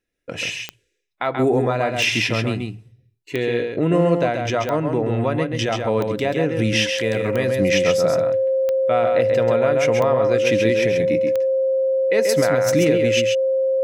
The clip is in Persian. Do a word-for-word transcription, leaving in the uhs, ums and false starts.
داشت، ابو عمر الشیشانی، که اونو در جهان به عنوان جهادگر ریش قرمز میشناسن و احتمالاً شما هم ازش چیزایی شنیدید. اسم اصلی ریش